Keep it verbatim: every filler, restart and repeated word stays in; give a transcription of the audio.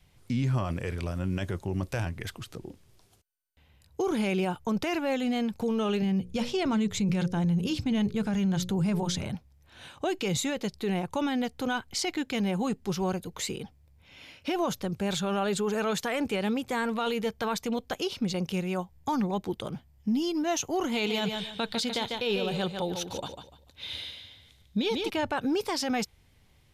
ihan erilainen näkökulma tähän keskusteluun. Urheilija on terveellinen, kunnollinen ja hieman yksinkertainen ihminen, joka rinnastuu hevoseen. Oikein syötettynä ja komennettuna se kykenee huippusuorituksiin. Hevosten persoonallisuuseroista en tiedä mitään valitettavasti, mutta ihmisen kirjo on loputon. Niin myös urheilijan, vaikka, vaikka sitä, sitä ei ole helppo uskoa. Miettikääpä, mitä se meistä